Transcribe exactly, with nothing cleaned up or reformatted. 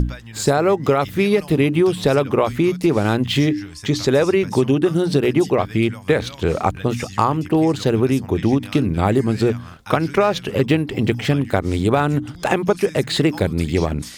سیالوگرافی یتھ ریڈیو سیالوگرافی تہِ ونان چھِ چھِ سلیوری غدوٗدن ہٕنٛز ریڈیوگرافی ٹیسٹ اتھ منٛز چھُ عام طور سلیوری غدوٗد کہِ نالہِ منٛز کنٹراسٹ ایجنٹ انجیکشن کرنہٕ یِوان تہٕ امہِ پتہٕ چھُ ایکس رے کرنہٕ یِوان